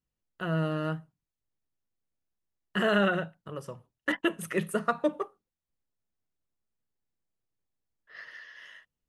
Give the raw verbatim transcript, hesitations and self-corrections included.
Eh, eh, non lo so, scherzavo.